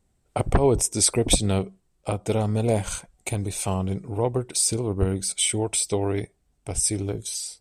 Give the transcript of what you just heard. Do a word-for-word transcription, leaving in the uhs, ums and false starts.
A poet's description of Adramelech can be found in Robert Silverberg's short story "Basilius".